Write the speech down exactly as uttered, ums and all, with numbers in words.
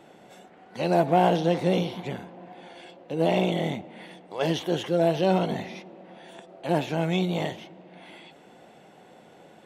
Que la paz de Cristo reine en vuestros corazones, en las familias